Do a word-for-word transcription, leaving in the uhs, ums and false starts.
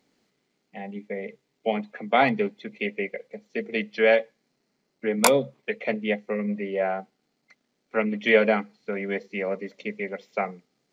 And if I want to combine those two key figures, I can simply drag, remove the candidate from the uh, from the drill down. So you will see all these key figures summed.